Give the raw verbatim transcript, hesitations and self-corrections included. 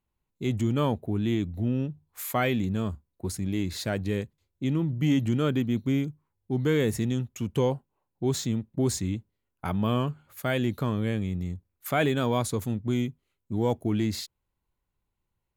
ejò náà kò lè gún fáìlì náà, kò sì lè ṣàjẹ. Inú bí ejò náà débi pé ó bẹ̀rẹ̀ sí ní tutọ́, ó sì ń pòṣé, àmọ́ fáìlì kan rẹ́rìn ni. Fáìlì náà wá sọ fún un pé ìwọ kò lè